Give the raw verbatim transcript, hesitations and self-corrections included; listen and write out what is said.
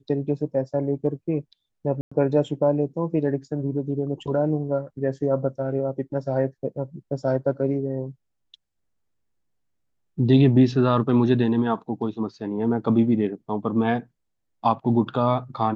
तरीके से पैसा लेकर के मैं अपना कर्जा चुका लेता हूँ, फिर एडिक्शन धीरे धीरे मैं छुड़ा लूंगा, जैसे आप बता रहे हो, आप इतना सहायता आप इतना सहायता कर ही रहे हो। देखिए, बीस हजार रुपये मुझे देने में आपको कोई समस्या नहीं है, मैं कभी भी दे सकता हूँ, पर मैं आपको गुटखा खाने